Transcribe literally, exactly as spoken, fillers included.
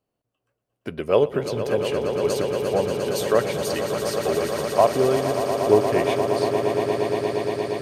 The developer's intention was to perform the destruction sequence away from populated locations.